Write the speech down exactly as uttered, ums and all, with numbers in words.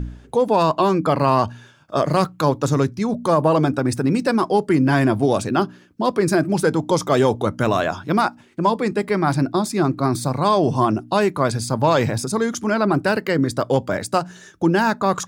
kovaa, ankaraa rakkautta, se oli tiukkaa valmentamista, niin mitä mä opin näinä vuosina? Mä opin sen, että musta ei tule koskaan joukkuepelaaja. Ja mä, ja mä opin tekemään sen asian kanssa rauhan aikaisessa vaiheessa. Se oli yksi mun elämän tärkeimmistä opeista, kun nämä kaksi